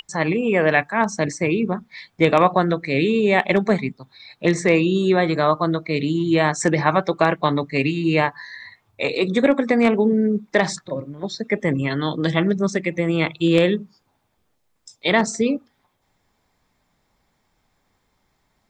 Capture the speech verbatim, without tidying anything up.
salía de la casa, él se iba, llegaba cuando quería, era un perrito, él se iba, llegaba cuando quería, se dejaba tocar cuando quería. Eh, eh, yo creo que él tenía algún trastorno, no sé qué tenía, no, no, realmente no sé qué tenía, y él era así.